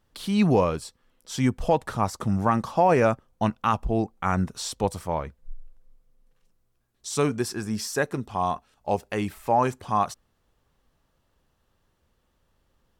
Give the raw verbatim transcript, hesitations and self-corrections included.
keywords so your podcast can rank higher on Apple and Spotify. So this is the second part of a five-part